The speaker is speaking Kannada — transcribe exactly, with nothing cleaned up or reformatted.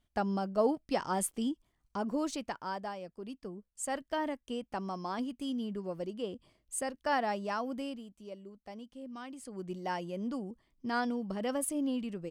ತಮ್ಮ ಗೌಪ್ಯ ಆಸ್ತಿ, ಅಘೋಷಿತ ಆದಾಯ ಕುರಿತು ಸರ್ಕಾರಕ್ಕೆ ತಮ್ಮ ಮಾಹಿತಿ ನೀಡುವವರಿಗೆ ಸರ್ಕಾರ ಯಾವುದೇ ರೀತಿಯಲ್ಲೂ ತನಿಖೆ ಮಾಡಿಸುವುದಿಲ್ಲ ಎಂದೂ ನಾನು ಭರವಸೆ ನೀಡಿರುವೆ.